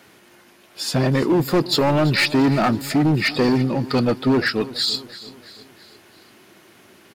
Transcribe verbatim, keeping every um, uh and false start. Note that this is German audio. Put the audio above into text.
Seine Uferzonen stehen an vielen Stellen unter Naturschutz.